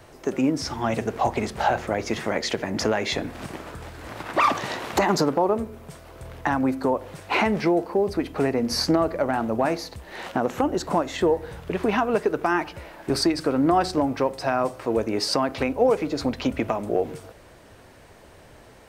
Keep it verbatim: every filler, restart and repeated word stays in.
that the inside of the pocket is perforated for extra ventilation. Down to the bottom, and we've got hem draw cords which pull it in snug around the waist. Now the front is quite short, but if we have a look at the back, you'll see it's got a nice long drop tail for whether you're cycling or if you just want to keep your bum warm.